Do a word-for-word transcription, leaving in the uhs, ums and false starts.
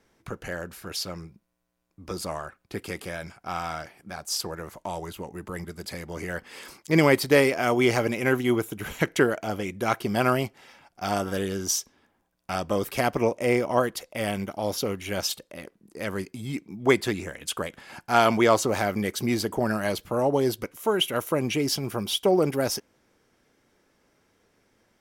prepared for some bizarre to kick in. Uh, that's sort of always what we bring to the table here. Anyway, today uh, we have an interview with the director of a documentary uh, that is uh, both capital A art and also just every... You, wait till you hear it. It's great. Um, we also have Nick's Music Corner as per always, but first, our friend Jason from Stolen Dress.